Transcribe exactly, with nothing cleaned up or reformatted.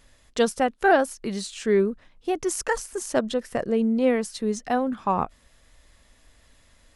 Just at first, it is true, he had discussed the subjects that lay nearest to his own heart.